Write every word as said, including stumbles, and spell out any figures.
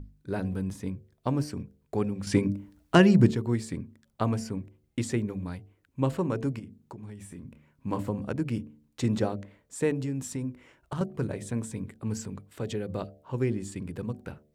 ꯂꯥꯟꯕꯟꯁꯤꯡ ꯑꯃꯁꯨꯡ ꯀꯣꯅꯨꯡꯁꯤꯡ, ꯑꯔꯤꯕ ꯖꯒꯣꯏꯁꯤꯡ ꯑꯃꯁꯨꯡ ꯏꯁꯩ ꯅꯣꯡꯃꯥꯏ, ꯃꯐꯝ ꯑꯗꯨꯒꯤ ꯀꯨꯝꯍꯩꯁꯤꯡ, ꯃꯐꯝ ꯑꯗꯨꯒꯤ ꯆꯤꯟꯖꯥꯛ, ꯁꯦꯟ ꯗ꯭ꯌꯨꯟꯁꯤꯡ, ꯑꯍꯛꯄ ꯂꯥꯏꯁꯪꯁꯤꯡ ꯑꯃꯁꯨꯡ ꯐꯖꯔꯕ ꯍꯚꯦꯂꯤꯁꯤꯡꯒꯤꯗꯃꯛꯇ